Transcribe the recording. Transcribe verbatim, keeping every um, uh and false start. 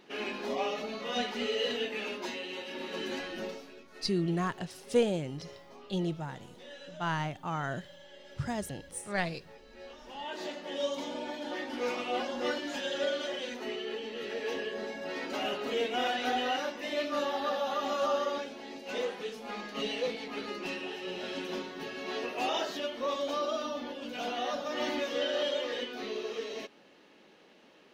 to not offend anybody by our presence. Right.